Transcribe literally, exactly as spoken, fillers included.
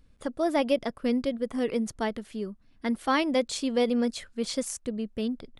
Suppose I get acquainted with her in spite of you, and find that she very much wishes to be painted.